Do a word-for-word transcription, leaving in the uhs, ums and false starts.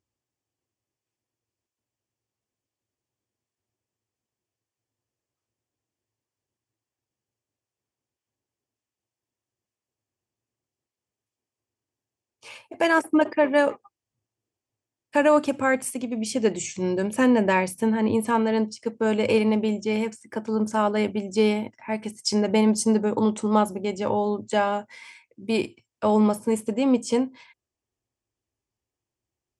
Ben aslında kara karaoke partisi gibi bir şey de düşündüm. Sen ne dersin? Hani insanların çıkıp böyle eğlenebileceği, hepsi katılım sağlayabileceği, herkes için de benim için de böyle unutulmaz bir gece olacağı bir olmasını istediğim için